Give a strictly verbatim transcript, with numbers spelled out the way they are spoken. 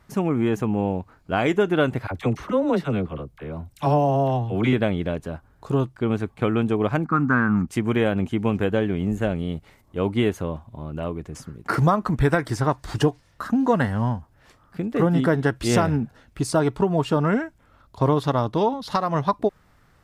방송을 위해서 뭐 라이더들한테 각종 프로모션을 걸었대요. 어. 우리랑 일하자. 그렇... 그러면서 결론적으로 한 건당 지불해야 하는 기본 배달료 인상이 여기에서 어, 나오게 됐습니다. 그만큼 배달 기사가 부족한 거네요. 근데 그러니까 이, 이제 비싼 예. 비싸게 프로모션을 걸어서라도 사람을 확보.